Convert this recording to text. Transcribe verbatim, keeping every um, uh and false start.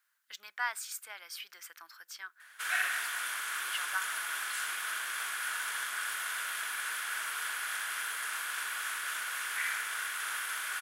Je n'ai pas assisté à la suite de cet entretien. Les gendarmes m'ont